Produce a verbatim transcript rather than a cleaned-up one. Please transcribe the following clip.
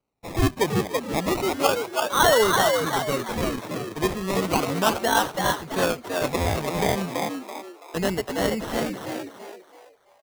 I always ask you to go to. This is when you got knocked out, and then, and then the ten cents.